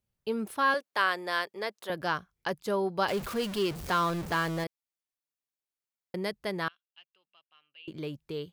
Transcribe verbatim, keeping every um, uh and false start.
ꯏꯝꯐꯥꯜ ꯇꯥꯟꯅ ꯅꯠꯇ꯭ꯔꯒ ꯑꯆꯧꯕ ꯑꯩꯈꯣꯏꯒꯤ ꯇꯥꯎꯟ ꯇꯥꯟꯅ ꯅꯠꯇꯅ ꯑꯇꯣꯞꯄ ꯄꯥꯝꯕꯩ ꯂꯩꯇꯦ꯫